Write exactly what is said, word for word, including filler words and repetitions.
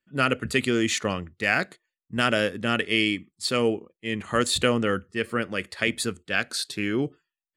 not a particularly strong deck. Not a not a so in Hearthstone there are different like types of decks too.